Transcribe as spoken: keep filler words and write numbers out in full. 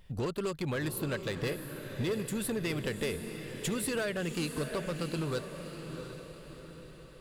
గోతులోకి మళ్లిస్తున్నట్లయితే నేను చూసినదేమిటంటే చూసి రాయడానికి కొత్త పద్ధతులు వెత్